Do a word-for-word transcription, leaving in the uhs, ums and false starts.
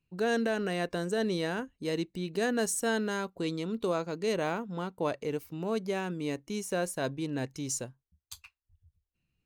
Uganda na ya Tanzania yalipigana sana kwenye mto wa Kagera mwaka wa elfu moja mia tisa sabini na tisa.